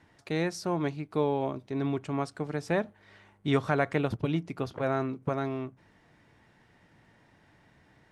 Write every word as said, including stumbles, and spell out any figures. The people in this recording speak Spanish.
que eso, México tiene mucho más que ofrecer y ojalá que los políticos puedan, puedan